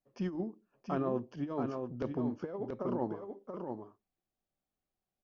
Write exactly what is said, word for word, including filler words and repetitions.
Motiu en el triomf de Pompeu a Roma.